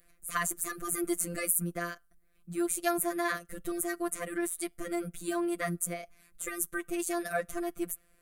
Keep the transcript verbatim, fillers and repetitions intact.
사십삼 퍼센트 증가했습니다. 뉴욕시경 산하 교통사고 자료를 수집하는 비영리 단체 Transportation Alternatives